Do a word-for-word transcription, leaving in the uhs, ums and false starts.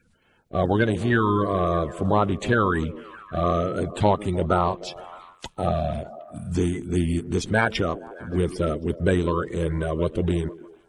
Uh, we're going to hear uh, from Rodney Terry uh, talking about uh, the the this matchup with uh, with Baylor and uh, what they'll be